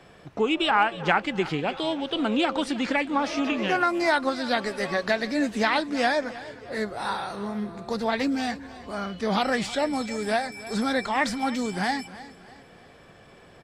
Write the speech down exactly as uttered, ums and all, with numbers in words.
कोई भी जाके देखेगा तो वो तो नंगी आंखों से दिख रहा है कि वहाँ शिवलिंग है। तो नंगी आंखों से जाके देखेगा, लेकिन इतिहास भी है। कोतवाली में त्योहार रजिस्टर मौजूद है, उसमें रिकॉर्ड्स मौजूद हैं।